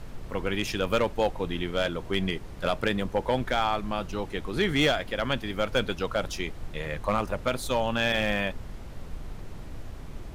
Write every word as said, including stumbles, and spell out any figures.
progredisci davvero poco di livello, quindi te la prendi un po' con calma, giochi e così via. È chiaramente divertente giocarci eh, con altre persone,